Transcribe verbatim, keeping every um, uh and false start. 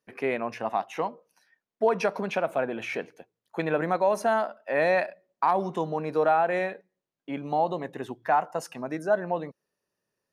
perché non ce la faccio, puoi già cominciare a fare delle scelte. Quindi la prima cosa è automonitorare il modo, mettere su carta, schematizzare il modo in